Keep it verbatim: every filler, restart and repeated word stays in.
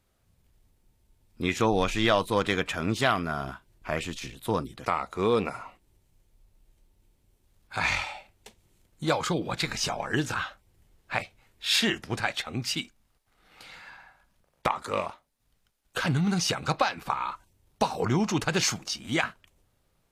你说我是要做这个丞相呢，还是只做你的大哥呢？哎，要说我这个小儿子，哎，是不太成器。大哥，看能不能想个办法保留住他的属籍呀？